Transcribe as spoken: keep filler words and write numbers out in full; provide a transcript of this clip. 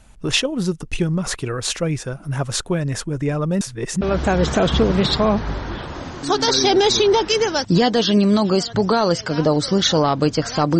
The shoulders of the pure muscular are straighter and have a squareness where the alimentive is. Я даже немного испугалась, когда услышала об этих событиях.